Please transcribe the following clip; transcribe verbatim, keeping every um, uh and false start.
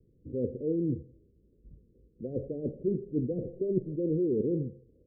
vers één, daar staat goed, de dag komt den Heere,